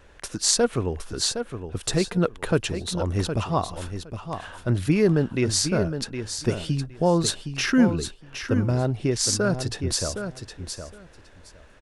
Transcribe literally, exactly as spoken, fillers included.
that several authors several have taken up cudgels on his behalf, on his behalf and vehemently and assert, vehemently assert that he was that he truly was the man he asserted himself. Himself.